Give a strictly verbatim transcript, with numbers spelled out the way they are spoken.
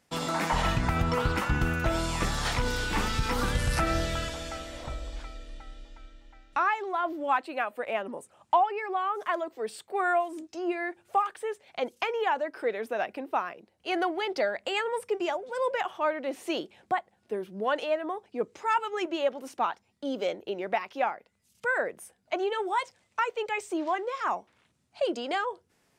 I love watching out for animals. All year long, I look for squirrels, deer, foxes, and any other critters that I can find. In the winter, animals can be a little bit harder to see, but there's one animal you'll probably be able to spot, even in your backyard. Birds. And you know what? I think I see one now. Hey, Dino.